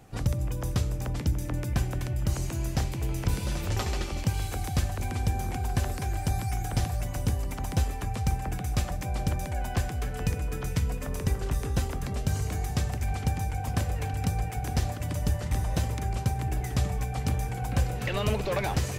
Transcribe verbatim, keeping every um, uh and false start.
എന്നാൽ നമുക്ക് തുടങ്ങാം.